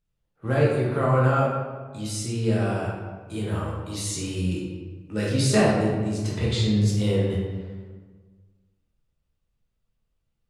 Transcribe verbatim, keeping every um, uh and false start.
Right, you're growing up, you see, uh, you know, you see, like you said, th these depictions in